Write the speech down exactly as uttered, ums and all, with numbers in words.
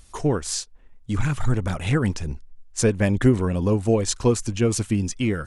"Course, you have heard about Harrington," said Vancouver in a low voice close to Josephine's ear.